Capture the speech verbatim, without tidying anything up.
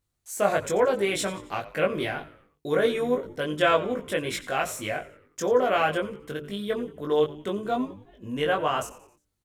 सः चोळदेशम् आक्रम्य उरैयूर् तञ्जावूर् च निष्कास्य चोळराजं तृतीयं कुलोत्तुङ्गं निरवास्।